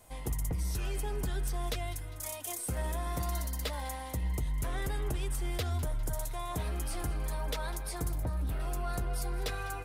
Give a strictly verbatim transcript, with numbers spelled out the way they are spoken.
그 시선조차 결국 내게 sunlight 파란 빛으로 바꿔가. Want to know, want to know, you want to know.